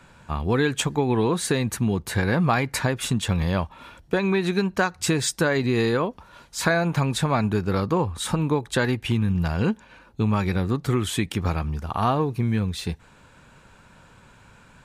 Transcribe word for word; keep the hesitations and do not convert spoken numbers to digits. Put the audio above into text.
아, 월요일 첫 곡으로 세인트 모텔의 마이 타입 신청해요. 백뮤직은 딱 제 스타일이에요. 사연 당첨 안 되더라도 선곡 자리 비는 날 음악이라도 들을 수 있기 바랍니다. 아우, 김미영 씨.